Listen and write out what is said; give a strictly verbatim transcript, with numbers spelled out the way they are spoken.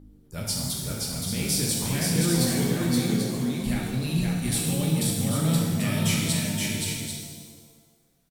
That sounds that sounds Mace's Cranberries Kathleen is going to learn and she's